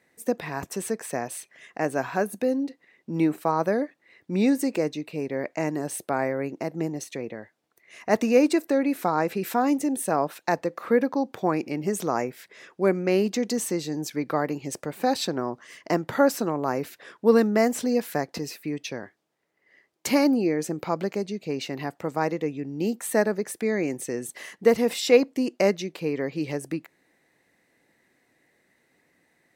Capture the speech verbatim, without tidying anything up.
the path to success as a husband, new father, music educator, and aspiring administrator. At the age of thirty-five, he finds himself at the critical point in his life where major decisions regarding his professional and personal life will immensely affect his future. Ten years in public education have provided a unique set of experiences that have shaped the educator he has become.